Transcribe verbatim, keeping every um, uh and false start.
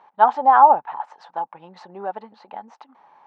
Not an hour passes without bringing some new evidence against him.